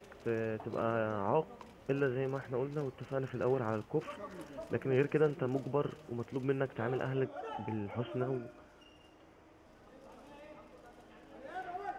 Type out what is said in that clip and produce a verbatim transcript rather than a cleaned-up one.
تبقى عاق الا زي ما احنا قلنا واتفقنا في الاول على الكفر، لكن غير كده انت مجبر ومطلوب منك تعامل اهلك بالحسنى و...